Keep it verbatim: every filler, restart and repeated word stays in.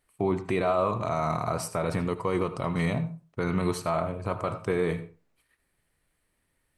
full tirado a, a estar haciendo código toda mi vida. Entonces me gustaba esa parte de,